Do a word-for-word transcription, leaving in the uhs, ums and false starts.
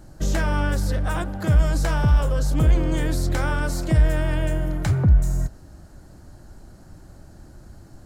Счастье оказалось, мы не в сказке.